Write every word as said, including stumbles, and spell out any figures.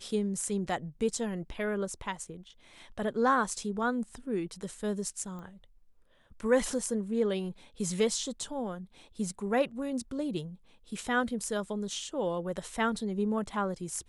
him seemed that bitter and perilous passage, but at last he won through to the furthest side. Breathless and reeling, his vesture torn, his great wounds bleeding, he found himself on the shore where the fountain of immortality sprang.